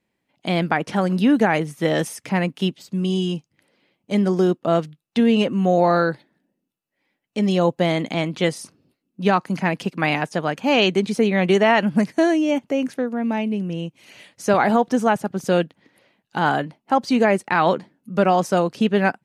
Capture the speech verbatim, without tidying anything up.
And by telling you guys this kind of keeps me in the loop of doing it more in the open, and just y'all can kind of kick my ass of like, hey, didn't you say you're going to do that? And I'm like, oh yeah, thanks for reminding me. So I hope this last episode uh, helps you guys out, but also keep an